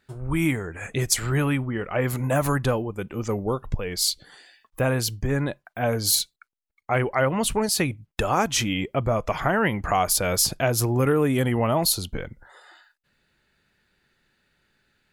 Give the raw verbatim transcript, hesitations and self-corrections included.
weird. It's really weird. I've never dealt with a with a workplace that has been as I I almost want to say dodgy about the hiring process as literally anyone else has been.